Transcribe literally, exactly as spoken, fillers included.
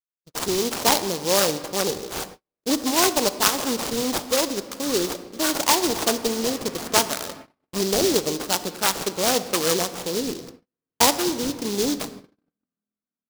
Teams set in the roaring twenties. With more than a thousand teams filled with crews, there's always something new to discover. You may even trek across the globe for your next lead. Every week, new